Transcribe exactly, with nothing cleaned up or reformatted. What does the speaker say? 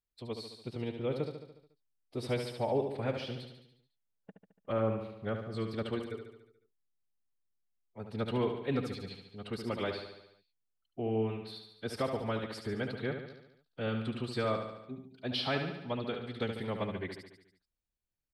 So was determiniert bedeutet. Das heißt vor, vorherbestimmt. Ähm, ja, also die Natur, die Natur ändert sich nicht. Die Natur ist immer gleich. Und es gab auch mal ein Experiment, okay? Ähm, du tust ja entscheiden, wann du, de wie du deinen Finger wann bewegst.